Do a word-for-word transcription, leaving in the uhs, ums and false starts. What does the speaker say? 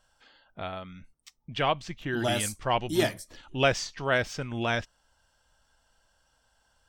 um, job security less, and probably yeah. less stress and less